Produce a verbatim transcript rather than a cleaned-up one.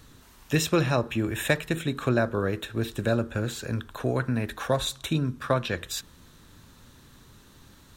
This will help you effectively collaborate with developers and coordinate cross-team projects.